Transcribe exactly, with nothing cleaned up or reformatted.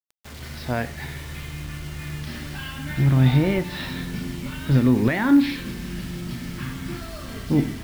So, what do I have? There's a little lounge. Ooh,